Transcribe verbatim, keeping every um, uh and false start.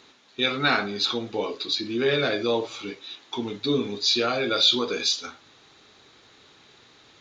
Ernani, sconvolto, si rivela ed offre come dono nuziale la sua testa.